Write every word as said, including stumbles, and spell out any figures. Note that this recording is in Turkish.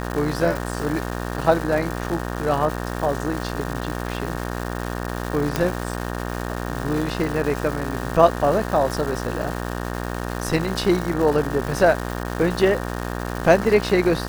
O yüzden evet. öyle harbiden çok rahat fazla içilebilecek bir şey. O yüzden böyle şeyler reklam edilir. Bana kalsa mesela senin şey gibi olabilir. Mesela önce ben direkt şey göster